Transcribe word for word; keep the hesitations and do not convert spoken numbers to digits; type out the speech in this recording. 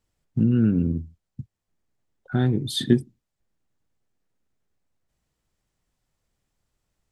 嗯，它也是